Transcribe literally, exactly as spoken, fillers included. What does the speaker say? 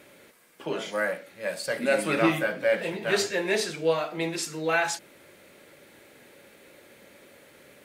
push. Right. Yeah. Second, that's you get he, off that bench. And this, and this is what I mean. This is the last.